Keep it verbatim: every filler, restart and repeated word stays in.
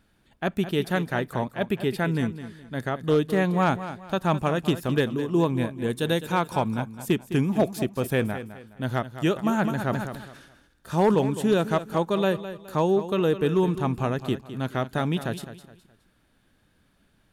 แอปพลิเคชันขายของแอปพลิเคชันหนึ่งนะครับโดยแจ้งว่าถ้าทำภารกิจสำเร็จลุล่วงเนี่ยเดี๋ยวจะได้ค่าคอมนะ สิบถึงหกสิบเปอร์เซ็นต์ อ่ะนะครับเยอะมากนะครับเขาหลงเชื่อครับเขาก็เลยเขาก็เลยไปร่วมทำภารกิจนะครับทางมิจฉาชีพ